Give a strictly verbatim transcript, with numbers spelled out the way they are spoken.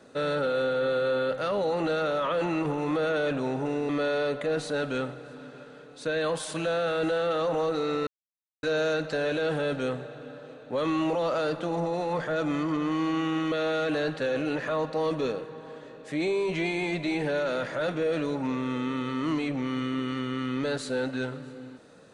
أغنى عنه ماله ما كسب سيصلى نارا ذات لهب وامرأته حمالة الحطب في جيدها حبل من مسد